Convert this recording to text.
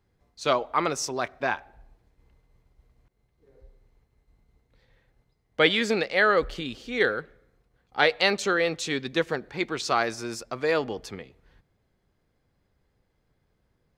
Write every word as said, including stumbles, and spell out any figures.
So I'm going to select that. By using the arrow key here, I enter into the different paper sizes available to me.